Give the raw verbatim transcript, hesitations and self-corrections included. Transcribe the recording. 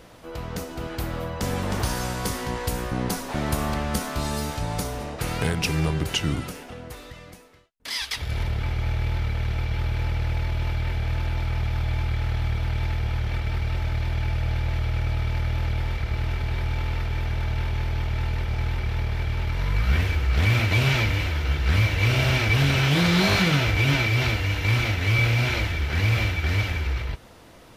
Engine number two.